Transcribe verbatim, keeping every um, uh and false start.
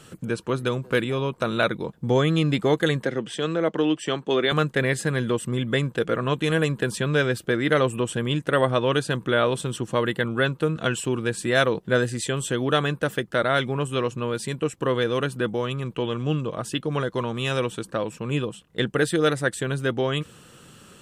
después de un periodo tan largo. Boeing indicó que la interrupción de la producción podría mantenerse en el dos mil veinte, pero no tiene la intención de despedir a los doce mil trabajadores empleados en su fábrica en Renton, al sur de Seattle. La decisión seguramente afectará a algunos de los novecientos proveedores de Boeing en todo el mundo, así como la economía de los Estados Unidos. El precio de las acciones de Boeing